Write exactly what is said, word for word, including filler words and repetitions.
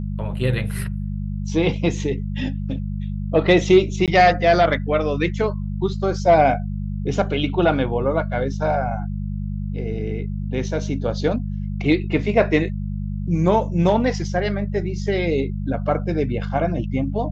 como quieren. Sí, sí. Ok, sí, sí, ya, ya la recuerdo. De hecho, justo esa, esa película me voló la cabeza eh, de esa situación. Que, que fíjate, no, no necesariamente dice la parte de viajar en el tiempo,